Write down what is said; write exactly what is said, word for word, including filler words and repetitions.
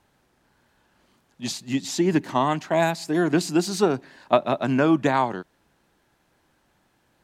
You, you see the contrast there? This, this is a, a, a no-doubter.